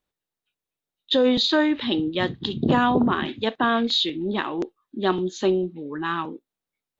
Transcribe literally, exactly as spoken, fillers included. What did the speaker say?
最衰平日結交埋一班損友，任性胡鬧